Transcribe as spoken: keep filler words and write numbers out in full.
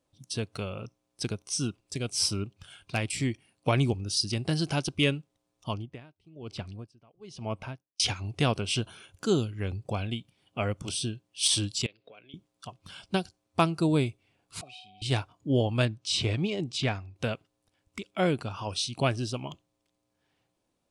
这个这个字这个词来去管理我们的时间。但是他这边好，你等一下听我讲，你会知道为什么他强调的是个人管理而不是时间管理。好，那帮各位复习一下我们前面讲的第二个好习惯是什么？